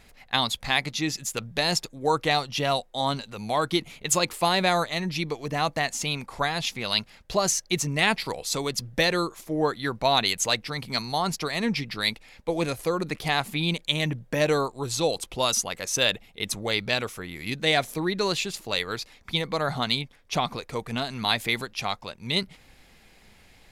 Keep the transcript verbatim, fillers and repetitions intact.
ounce packages. It's the best workout gel on the market. It's like five hour energy, but without that same crash feeling. Plus, it's natural, so it's better for your body. It's like drinking a Monster energy drink, but with a third of the caffeine and better results. Plus, like I said, it's way better for you. They have three delicious flavors: peanut butter honey, chocolate coconut, and my favorite, chocolate mint.